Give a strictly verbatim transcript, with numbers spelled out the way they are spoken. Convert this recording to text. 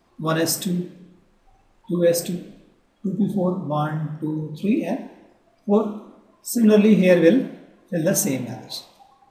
one s two, two s two, two p four, one, two, three and four. Similarly here we'll fill the same values.